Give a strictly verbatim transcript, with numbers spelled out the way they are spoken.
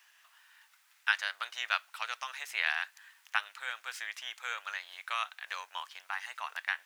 อาจจะบางทีแบบเขาจะต้องให้เสียตังค์เพิ่มเพื่อซื้อที่เพิ่มอะไรอย่างนี้ก็เดี๋ยวหมอเขียนใบให้ก่อนละกัน